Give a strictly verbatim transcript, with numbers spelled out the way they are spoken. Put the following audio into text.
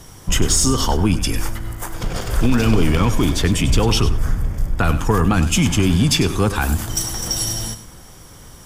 却丝毫未减。工人委员会前去交涉，但普尔曼拒绝一切和谈。